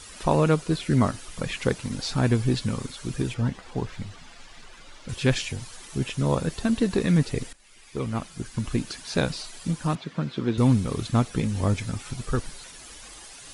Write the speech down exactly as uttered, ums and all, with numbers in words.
followed up this remark by striking the side of his nose with his right forefinger, a gesture which Noah attempted to imitate, though not with complete success, in consequence of his own nose not being large enough for the purpose.